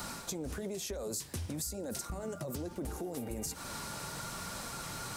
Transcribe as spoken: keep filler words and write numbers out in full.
Watching the previous shows, you've seen a ton of liquid cooling being